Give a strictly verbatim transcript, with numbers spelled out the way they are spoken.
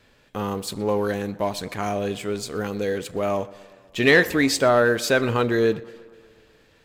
Um, some lower end. Boston College was around there as well. Generic three star, seven hundred.